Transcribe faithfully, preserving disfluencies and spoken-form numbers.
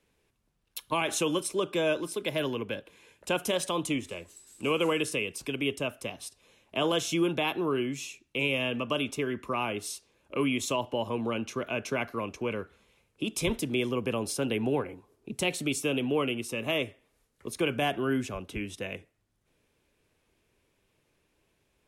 All right, so let's look uh, let's look ahead a little bit. Tough test on Tuesday. No other way to say it. It's going to be a tough test. L S U in Baton Rouge, and my buddy Terry Price, O U softball home run tra- uh, tracker on Twitter, he tempted me a little bit on Sunday morning. He texted me Sunday morning. He said, hey, let's go to Baton Rouge on Tuesday.